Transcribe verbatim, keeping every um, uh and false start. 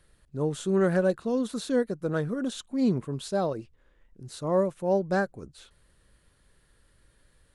No sooner had I closed the circuit than I heard a scream from Sally, and saw her fall backwards.